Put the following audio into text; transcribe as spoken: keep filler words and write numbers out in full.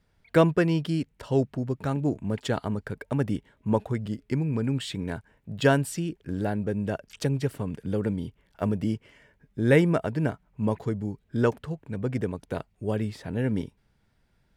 ꯀꯝꯄꯅꯤꯒꯤ ꯊꯧ ꯄꯨꯕ ꯀꯥꯡꯕꯨ ꯃꯆꯥ ꯑꯃꯈꯛ ꯑꯃꯗꯤ ꯃꯈꯣꯏꯒꯤ ꯏꯃꯨꯡ ꯃꯅꯨꯡꯁꯤꯡꯅ ꯓꯥꯟꯁꯤ ꯂꯥꯟꯕꯟꯗ ꯆꯪꯖꯐꯝ ꯂꯧꯔꯝꯃꯤ ꯑꯃꯗꯤ ꯂꯩꯃ ꯑꯗꯨꯅ ꯃꯈꯣꯏꯕꯨ ꯂꯧꯊꯣꯛꯅꯕꯒꯤꯗꯃꯛꯇ ꯋꯥꯔꯤ ꯁꯥꯅꯔꯝꯃꯤ꯫